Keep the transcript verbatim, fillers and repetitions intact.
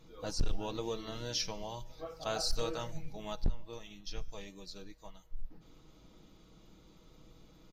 از اقبال بلند شما قصد دارم حکومتم رو اینجا پایه‌گذاری کنم.